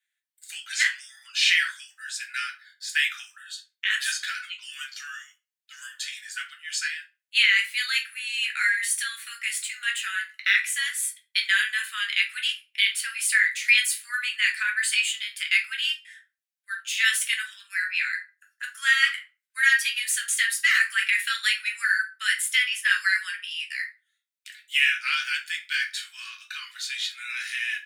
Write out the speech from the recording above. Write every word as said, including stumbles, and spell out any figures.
focusing more on shareholders and not stakeholders, and just kind of going through the routine. Is that what you're saying? Yeah, I feel like we are still focused too much on access and not enough on equity. And until we start transforming that conversation into equity, we're just going to hold where we are. I'm glad we're not taking some steps back like I felt like we were, but steady's not where I want to be either. Yeah, I, I think back to uh, a conversation that I had